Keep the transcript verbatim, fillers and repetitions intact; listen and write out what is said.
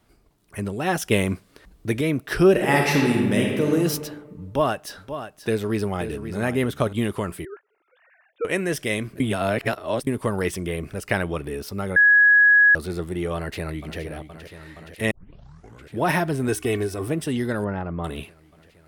And the last game, the game could actually make the list, but but there's a reason why I didn't. And that game is called Unicorn Fever. So in this game, we uh, got a unicorn racing game. That's kind of what it is. I'm not going to... There's a video on our channel. You can check it out. And what happens in this game is eventually you're going to run out of money.